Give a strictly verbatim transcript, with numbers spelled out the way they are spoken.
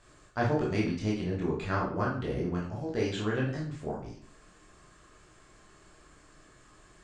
I hope it may be taken into account one day when all days are at an end for me.